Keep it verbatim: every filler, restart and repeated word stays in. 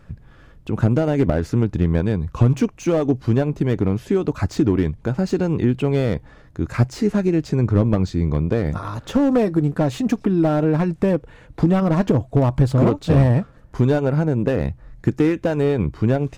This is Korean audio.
좀 간단하게 말씀을 드리면은 건축주하고 분양팀의 그런 수요도 같이 노린, 그러니까 사실은 일종의 그 같이 사기를 치는 그런 방식인 건데. 아, 처음에 그러니까 신축 빌라를 할 때 분양을 하죠. 그 앞에서. 그렇죠. 네. 분양을 하는데 그때 일단은 분양팀